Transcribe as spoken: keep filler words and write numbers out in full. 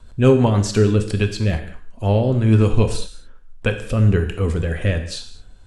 No monster lifted its neck. All knew the hoofs that thundered over their heads.